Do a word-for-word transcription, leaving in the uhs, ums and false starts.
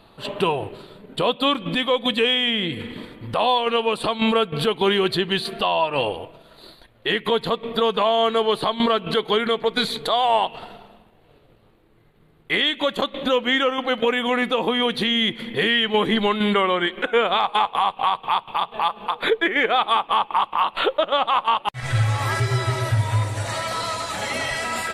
चतुर्दिगकु जे दानव साम्राज्य करियोछि विस्तार एक छत्र दानव साम्राज्य करिनो प्रतिष्ठा एक छत्र वीर रूपे परिगणित होइछि ए महिमंडल रे